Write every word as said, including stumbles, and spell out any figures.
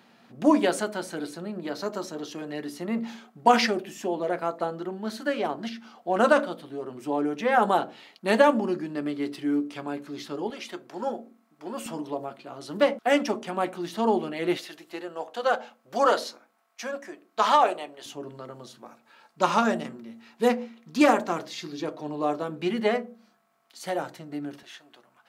Bu yasa tasarısının, yasa tasarısı önerisinin başörtüsü olarak adlandırılması da yanlış. Ona da katılıyorum Zuhal Hoca'ya ama neden bunu gündeme getiriyor Kemal Kılıçdaroğlu? İşte bunu bunu sorgulamak lazım ve en çok Kemal Kılıçdaroğlu'nu eleştirdikleri nokta da burası. Çünkü daha önemli sorunlarımız var. Daha önemli ve diğer tartışılacak konulardan biri de Selahattin Demirtaş'ın durumu.